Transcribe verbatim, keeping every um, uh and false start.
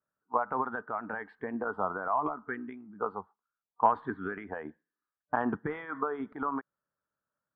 whatever the contracts, tenders are there, all are pending because of cost is very high. And pay by kilometer